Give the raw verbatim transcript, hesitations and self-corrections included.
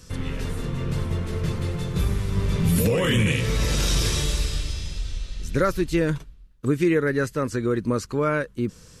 Войны. Здравствуйте. В эфире радиостанция «Говорит Москва» и